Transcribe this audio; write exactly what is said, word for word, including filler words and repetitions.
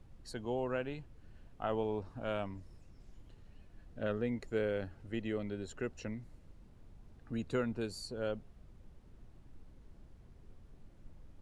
ago already. I will um, uh, link the video in the description. We turned this uh,